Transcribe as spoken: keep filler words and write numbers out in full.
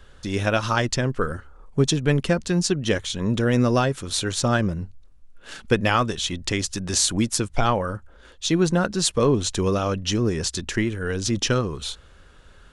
He had a high temper, which had been kept in subjection during the life of Sir Simon. But now that she had tasted the sweets of power, she was not disposed to allow Julius to treat her as he chose.